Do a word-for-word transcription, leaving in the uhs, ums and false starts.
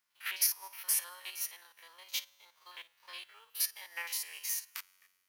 Preschool facilities in the village, including playgroups and nurseries.